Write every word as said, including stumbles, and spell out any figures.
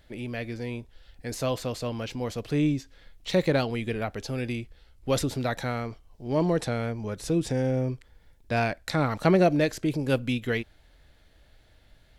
E-Magazine, and so, so, so much more. So please check it out when you get an opportunity. what suits him dot com. One more time, what suits him dot com. Coming up next, speaking of Be Great.